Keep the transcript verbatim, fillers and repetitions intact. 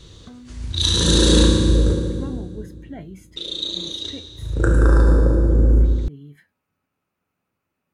The drummer was placed on strict sick leave.